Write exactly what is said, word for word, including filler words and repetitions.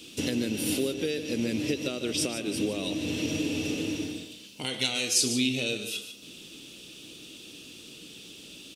and then flip it, and then hit the other side as well. All right, guys, so we have